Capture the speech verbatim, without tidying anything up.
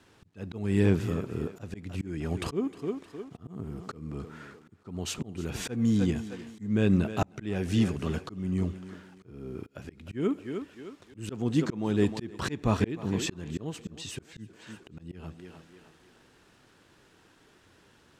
d'Adam et Ève avec Dieu et entre eux, hein, comme le commencement de la famille humaine appelée à vivre dans la communion euh, avec Dieu. Nous avons dit comment elle a été préparée dans l'Ancienne Alliance, même si ce fut de manière